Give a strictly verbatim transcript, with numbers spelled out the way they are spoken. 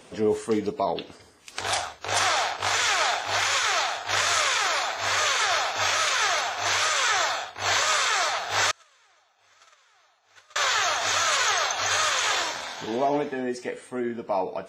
drill through the bolt. So what I want to do is get through the bolt. I